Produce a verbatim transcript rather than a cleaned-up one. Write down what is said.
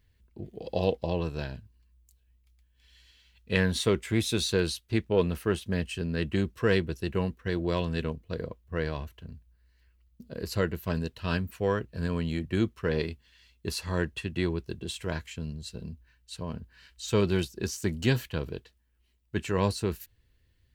all, all of that. And so Teresa says people in the first mention, they do pray, but they don't pray well and they don't pray, pray often. It's hard to find the time for it. And then when you do pray, it's hard to deal with the distractions and so on. So there's it's the gift of it, but you're also